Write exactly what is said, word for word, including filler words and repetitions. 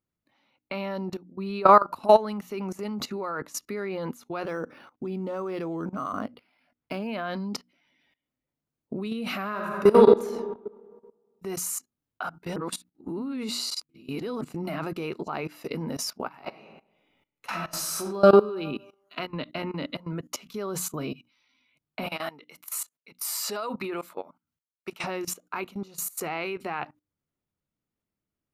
And we are calling things into our experience, whether we know it or not. And we have built this ability to navigate life in this way, kind of slowly and and and meticulously. And it's it's so beautiful because I can just say that